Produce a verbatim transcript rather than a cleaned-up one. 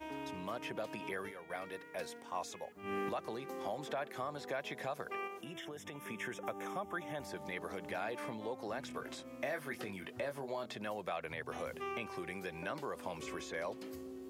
as much about the area around it as possible. Luckily, Homes dot com has got you covered. Each listing features a comprehensive neighborhood guide from local experts. Everything you'd ever want to know about a neighborhood, including the number of homes for sale,